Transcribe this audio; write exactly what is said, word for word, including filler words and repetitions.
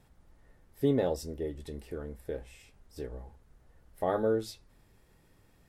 Females engaged in curing fish, zero. Farmers